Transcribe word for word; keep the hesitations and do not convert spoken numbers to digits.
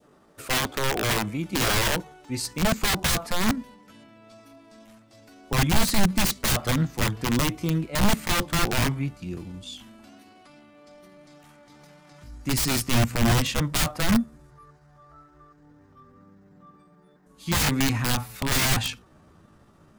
photo or video with info button, or using this button for deleting any photo or videos. This is the information button. Here we have flash